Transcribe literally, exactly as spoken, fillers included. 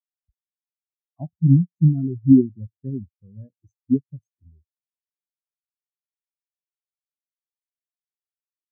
Auch die maximale Höhe der Quellensteuer ist hier festgelegt.